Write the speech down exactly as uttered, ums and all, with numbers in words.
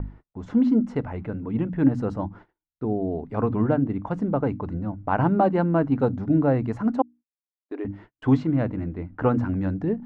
뭐 숨쉰채 발견 뭐 이런 표현을 써서 또 여러 논란들이 커진 바가 있거든요. 말 한마디 한마디가 누군가에게 상처를 조심해야 되는데 그런 장면들